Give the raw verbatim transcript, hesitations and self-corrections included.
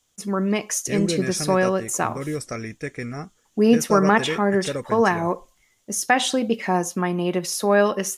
were mixed into the soil itself. Weeds were much harder to pull out, especially because my native soil is